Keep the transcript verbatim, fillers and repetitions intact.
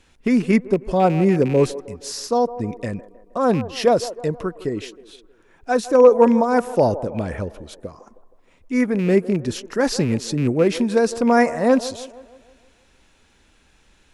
He heaped upon me the most insulting and unjust imprecations, as though it were my fault that my health was gone, even making distressing insinuations as to my ancestry.